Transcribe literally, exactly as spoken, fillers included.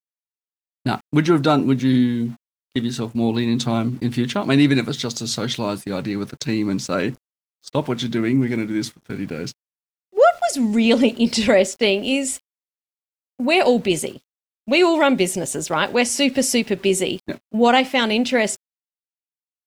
No. Would you have done, would you give yourself more lean-in time in future? I mean, even if it's just to socialise the idea with the team and say, stop what you're doing, we're going to do this for thirty days. What was really interesting is we're all busy. We all run businesses, right? We're super, super busy. Yep. What I found interesting